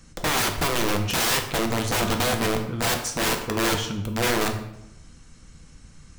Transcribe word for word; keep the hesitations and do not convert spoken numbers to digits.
Paul Honey and Jack, and there's not an any, that's like relation to Mary.